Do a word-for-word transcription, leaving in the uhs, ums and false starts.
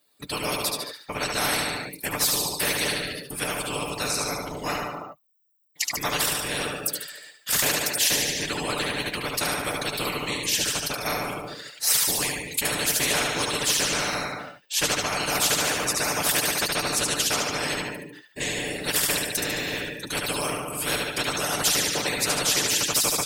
גדולות, אבל עדיין הם עשו עגל ועבדו עבודה זרה גמורה. אמר החבר, חטא שהטילו עליהם לגדולתם והגדול מי שחטאיו ספורים, כי לפי הגודל של המעלה שלהם, אז גם החטא הקטן הזה נחשב להם לחטא גדול, ובין האנשים פונים זה אנשים שבסוף